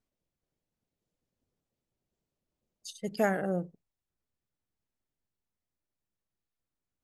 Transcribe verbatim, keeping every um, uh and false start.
Şeker, evet.